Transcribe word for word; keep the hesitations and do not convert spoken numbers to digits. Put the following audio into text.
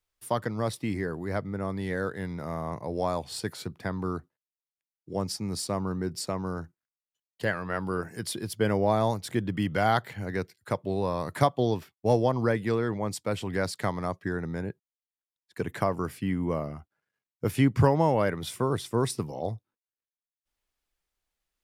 fucking rusty here. We haven't been on the air in uh, a while. sixth of September, once in the summer, midsummer. Can't remember. It's it's been a while. It's good to be back. I got a couple, uh, a couple of, well, one regular and one special guest coming up here in a minute. It's going to cover a few, uh, a few promo items first. First of all,